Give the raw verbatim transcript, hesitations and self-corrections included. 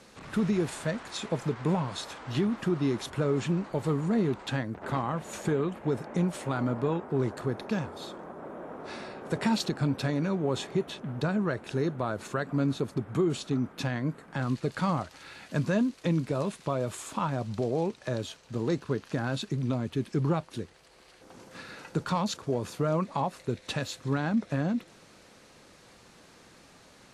to the effects of the blast due to the explosion of a rail tank car filled with inflammable liquid gas. The castor container was hit directly by fragments of the bursting tank and the car, and then engulfed by a fireball as the liquid gas ignited abruptly. The cask was thrown off the test ramp and